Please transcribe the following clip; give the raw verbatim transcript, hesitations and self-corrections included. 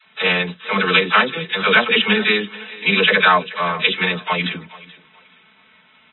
and some of the related science bits. And so that's what H Minutes is. You need to go check us out, um, H Minutes on YouTube.